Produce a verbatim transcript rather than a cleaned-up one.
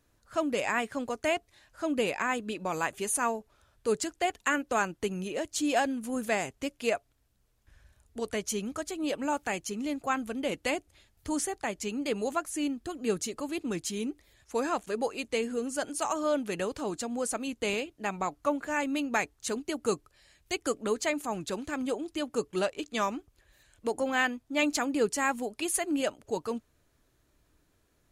Không để ai không có Tết, không để ai bị bỏ lại phía sau. Tổ chức Tết an toàn, tình nghĩa, tri ân, vui vẻ, tiết kiệm. Bộ Tài chính có trách nhiệm lo tài chính liên quan vấn đề Tết, thu xếp tài chính để mua vaccine, thuốc điều trị covid mười chín, phối hợp với Bộ Y tế hướng dẫn rõ hơn về đấu thầu trong mua sắm y tế, đảm bảo công khai, minh bạch, chống tiêu cực, tích cực đấu tranh phòng chống tham nhũng, tiêu cực, lợi ích nhóm. Bộ Công an nhanh chóng điều tra vụ kit xét nghiệm của công